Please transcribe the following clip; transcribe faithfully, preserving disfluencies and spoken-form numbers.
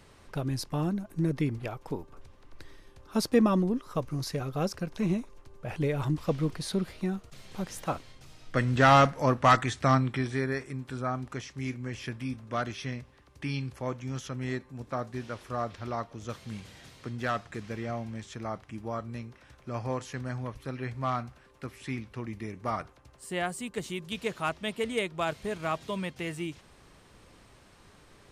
का मेज़बान नदीम याकूब। हस्बे मामूल खबरों से आगाज़ करते हैं। पहले अहम खबरों की सुर्खियां। पाकिस्तान पंजाब और पाकिस्तान के ज़ेरे इंतज़ाम कश्मीर में शदीद बारिशें, तीन फौजियों समेत मुतअद्दिद अफराद हलाक व ज़ख्मी। पंजाब के दरियाओं में सैलाब की वार्निंग। लाहौर से मैं हूँ अफजल रहमान, तफसील थोड़ी देर बाद। सियासी कशीदगी के खात्मे के लिए एक बार फिर राब्तों में तेजी।